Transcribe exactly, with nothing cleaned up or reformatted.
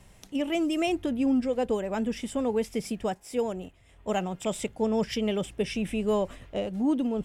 Il rendimento di un giocatore quando ci sono queste situazioni, ora non so se conosci nello specifico eh, Gudmundsson